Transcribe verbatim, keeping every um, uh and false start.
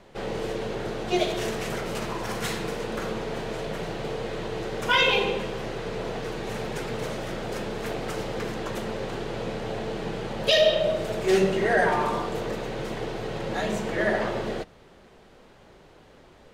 Get it. Fight it. Get it. Good girl. Nice girl.